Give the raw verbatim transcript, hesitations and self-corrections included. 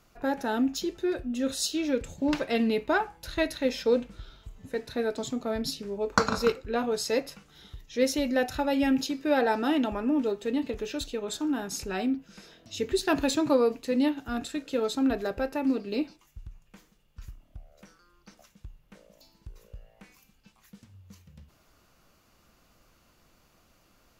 La pâte a un petit peu durci, je trouve. Elle n'est pas très très chaude. Faites très attention quand même si vous reproduisez la recette. Je vais essayer de la travailler un petit peu à la main et normalement on doit obtenir quelque chose qui ressemble à un slime. J'ai plus l'impression qu'on va obtenir un truc qui ressemble à de la pâte à modeler.